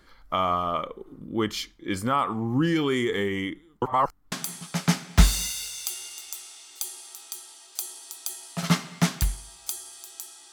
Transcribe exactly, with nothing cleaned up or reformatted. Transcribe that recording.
uh, which is not really a proper.